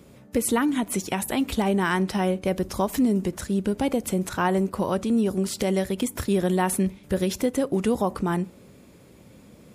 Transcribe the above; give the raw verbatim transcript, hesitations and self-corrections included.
Bislang hat sich erst ein kleiner Anteil der betroffenen Betriebe bei der zentralen Koordinierungsstelle registrieren lassen, berichtete Udo Rockmann.